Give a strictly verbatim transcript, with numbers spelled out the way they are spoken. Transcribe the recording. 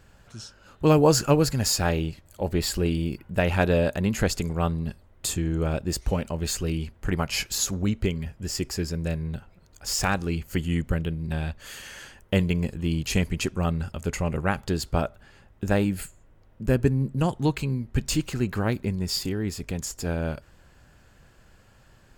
Just... Well, I was I was going to say, obviously, they had a, an interesting run to uh, this point, obviously, pretty much sweeping the Sixers, and then, sadly for you, Brendan, uh, ending the championship run of the Toronto Raptors. But they've they've been not looking particularly great in this series against... Uh,